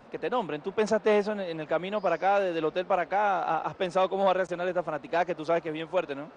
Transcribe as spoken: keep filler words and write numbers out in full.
que te nombren. ¿Tú pensaste eso en, en el camino para acá, desde el hotel para acá? ¿Has pensado cómo va a reaccionar esta fanaticada que tú sabes que es bien fuerte, no?